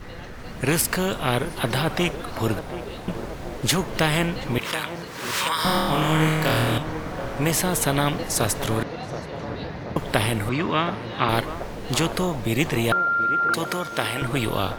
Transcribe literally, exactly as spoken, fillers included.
ᱨᱟᱹᱥᱠᱟᱹ ᱟᱨ ᱟᱫᱷᱟᱛᱢᱤᱠ ᱯᱷᱩᱨᱜᱟᱹᱞ ᱡᱷᱩᱸᱠ ᱛᱟᱦᱮᱱ ᱢᱤᱫᱴᱟᱝ ᱚᱱᱚᱬᱦᱮ ᱠᱟᱹᱦᱱᱤ ᱢᱮᱥᱟ ᱥᱟᱱᱟᱢ ᱥᱟᱥᱛᱨᱚ ᱨᱮ ᱛᱟᱦᱮᱱ ᱦᱩᱭᱩᱜᱼᱟ ᱟᱨ ᱡᱚᱛᱚ ᱵᱤᱨᱤᱫ ᱨᱮᱭᱟᱜ ᱥᱚᱫᱚᱨ ᱛᱟᱦᱮᱱ ᱦᱩᱭᱩᱜᱼᱟ।